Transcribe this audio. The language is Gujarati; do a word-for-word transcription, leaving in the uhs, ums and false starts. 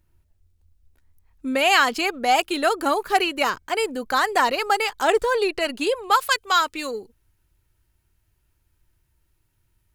મેં આજે બે કિલો ઘઉં ખરીદ્યા અને દુકાનદારે મને અડધો લિટર ઘી મફતમાં આપ્યું.